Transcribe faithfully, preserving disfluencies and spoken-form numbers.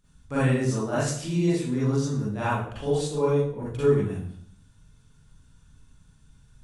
but it is a less tedious realism than that of Tolstoy or Turgenev.